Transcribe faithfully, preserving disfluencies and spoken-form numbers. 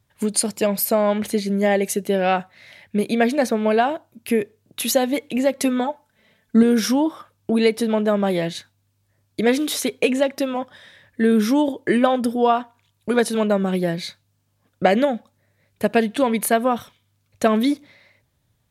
vous sortez ensemble, c'est génial, et cetera. Mais imagine à ce moment-là que tu savais exactement le jour où il allait te demander en mariage. Imagine, tu sais exactement le jour, l'endroit où il va te demander en mariage. Bah non, t'as pas du tout envie de savoir. T'as envie